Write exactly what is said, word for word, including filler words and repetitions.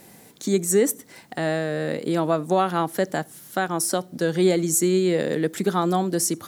qui existent euh, et on va voir en fait à faire en sorte de réaliser euh, le plus grand nombre de ces